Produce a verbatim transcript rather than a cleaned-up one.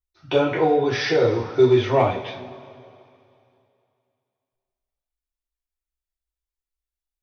don't always show who is right.